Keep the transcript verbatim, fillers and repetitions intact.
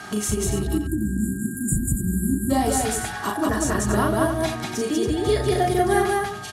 Isi sih. Guys, aku penasaran banget. Jadi yuk kita coba.